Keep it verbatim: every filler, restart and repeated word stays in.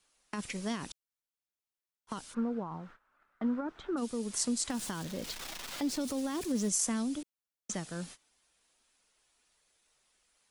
After that, hot from the wall, and rubbed him over with some stuff out of it, and so the lad was as sound as ever.